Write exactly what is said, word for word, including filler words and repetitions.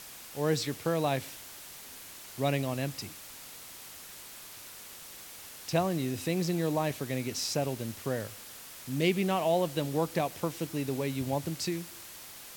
Or is your prayer life running on empty? I'm telling you, the things in your life are going to get settled in prayer. Maybe not all of them worked out perfectly the way you want them to,